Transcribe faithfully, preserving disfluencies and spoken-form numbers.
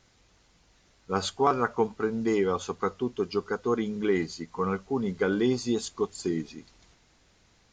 La squadra comprendeva soprattutto giocatori inglesi, con alcuni gallesi e scozzesi.